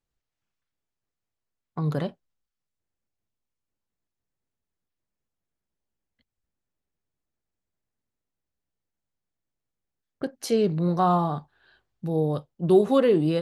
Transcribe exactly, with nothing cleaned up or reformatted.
안 그래? 그치, 뭔가, 뭐, 노후를 위해서